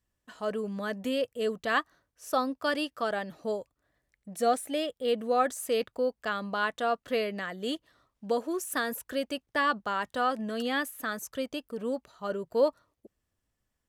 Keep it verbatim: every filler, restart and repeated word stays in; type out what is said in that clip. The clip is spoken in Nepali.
हरूमध्ये एउटा सङ्करीकरण हो जसले एडवर्ड सेडको कामबाट प्रेरणा लिई बहुसांस्कृतिकताबाट नयाँ सांस्कृतिक रूपहरूको